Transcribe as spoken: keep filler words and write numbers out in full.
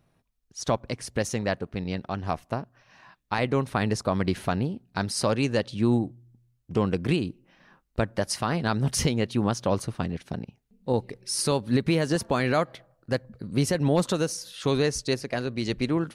stop expressing that opinion on Hafta. I don't find his comedy funny. I'm sorry that you don't agree, but that's fine. I'm not saying that you must also find it funny. Okay, so Lippy has just pointed out that we said most of the showbiz states are cancelled, B J P ruled.